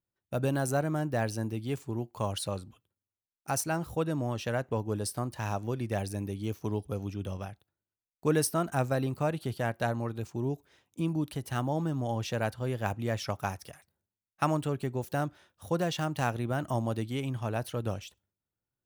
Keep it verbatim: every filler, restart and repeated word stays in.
و به نظر من در زندگی فروغ کارساز بود. اصلاً خود معاشرت با گلستان تحولی در زندگی فروغ به وجود آورد. گلستان اولین کاری که کرد در مورد فروغ این بود که تمام معاشرت‌های قبلیش را قطع کرد. همانطور که گفتم خودش هم تقریباً آمادگی این حالت را داشت.